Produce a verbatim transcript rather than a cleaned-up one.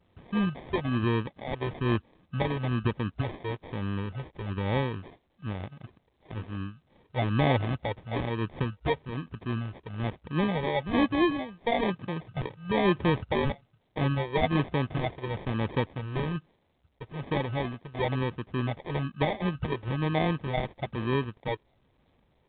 food studies is obviously many, many different districts and the history there is, you know, as you all know, that's why it's so different between east and west. You know, it's very close, very close by, and the weather is fantastic in the summer, so for me, if you said, hey, you could be anywhere between us, I mean, that has been a dream of mine for the last couple of years. It's like,